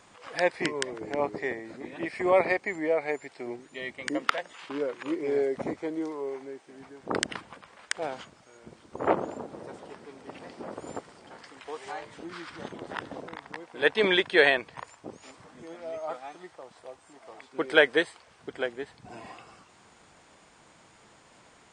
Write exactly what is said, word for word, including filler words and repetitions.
Happy. Oh, okay. Yeah. If you are happy, we are happy too. Yeah, you can come back. Yeah. We, uh, can, can you uh, make a video? Ah. Uh, just keep him busy. Both hands. Let him lick your hand. Put like this. Put like this.